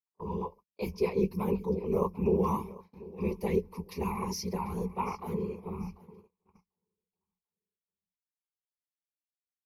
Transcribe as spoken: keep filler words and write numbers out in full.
og at jeg ikke var en god nok mor, der ikke kunne klare sit eget barn. Og